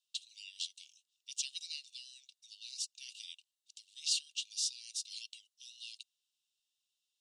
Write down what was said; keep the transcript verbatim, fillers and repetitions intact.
twenty years ago. It's everything I've learned in the last decade with the research and the science to help you unlock